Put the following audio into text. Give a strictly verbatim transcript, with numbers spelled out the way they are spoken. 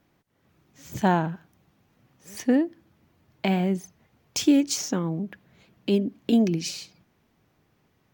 Tha. Th as th sound in English.